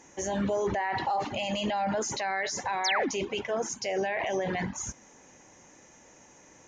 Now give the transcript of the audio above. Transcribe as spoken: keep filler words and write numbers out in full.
resemble that of any normal stars are typical stellar elements.